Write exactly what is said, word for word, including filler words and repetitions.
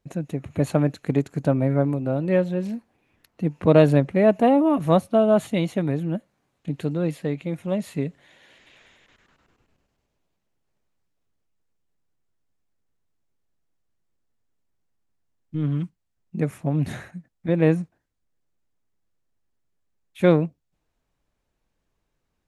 Então, tipo, o pensamento crítico também vai mudando e às vezes, tipo, por exemplo, e até o avanço da, da ciência mesmo, né? Tem tudo isso aí que influencia. Uhum. Deu fome. Beleza. Show.